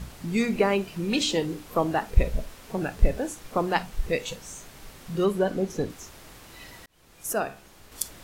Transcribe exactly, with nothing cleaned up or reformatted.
you gain commission from that purpose, from that purpose, from that purchase. Does that make sense? So,